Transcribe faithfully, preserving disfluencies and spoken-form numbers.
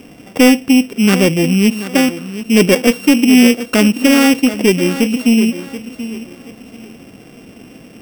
Kopiť nové miesto, lebo osobne v kanceláři chvíli zubří